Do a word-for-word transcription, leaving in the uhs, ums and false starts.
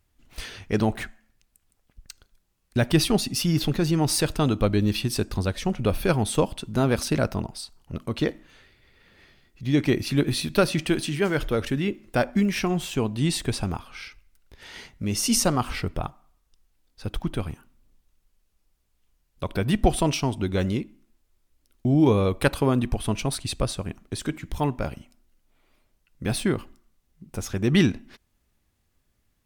Et donc, la question, s'ils sont quasiment certains de ne pas bénéficier de cette transaction, tu dois faire en sorte d'inverser la tendance. Ok ? Tu dis, ok, si, le, si, si, je te, si je viens vers toi et que je te dis, tu as une chance sur dix que ça marche. Mais si ça ne marche pas, ça ne te coûte rien. Donc, tu as dix pour cent de chance de gagner ou euh, quatre-vingt-dix pour cent de chance qu'il ne se passe rien. Est-ce que tu prends le pari ? Bien sûr, ça serait débile.